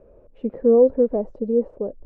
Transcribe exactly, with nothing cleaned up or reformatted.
She curled her fastidious lip.